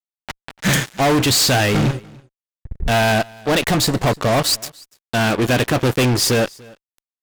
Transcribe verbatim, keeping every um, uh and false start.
I will just say, uh, when it comes to the podcast, uh, we've had a couple of things that